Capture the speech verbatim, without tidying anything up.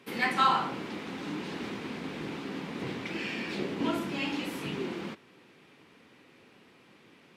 And that's all.